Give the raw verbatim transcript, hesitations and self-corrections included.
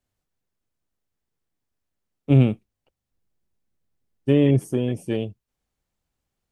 Uhum. Sim, sim, sim.